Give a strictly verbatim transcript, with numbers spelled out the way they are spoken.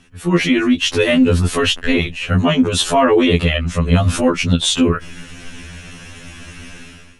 Before she had reached the end of the first page, her mind was far away again from the unfortunate story.